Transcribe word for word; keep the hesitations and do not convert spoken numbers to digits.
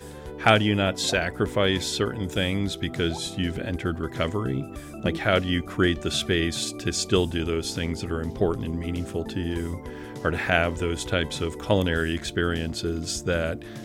how do you not sacrifice certain things because you've entered recovery? Like, how do you create the space to still do those things that are important and meaningful to you, or to have those types of culinary experiences that